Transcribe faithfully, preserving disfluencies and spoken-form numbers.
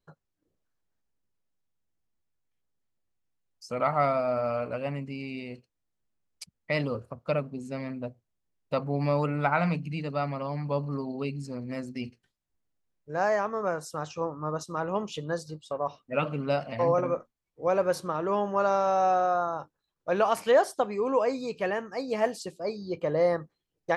صراحة الأغاني دي حلوة، تفكرك بالزمن ده. طب وما والعالم الجديدة بقى، مروان بابلو وويجز والناس دي؟ لا يا عم، ما بسمعش ما بسمع لهمش الناس دي بصراحة. يا راجل لا يعني انت. ولا ب... ولا بسمع لهم ولا ولا اصل يا اسطى بيقولوا اي كلام، اي هلس في اي كلام.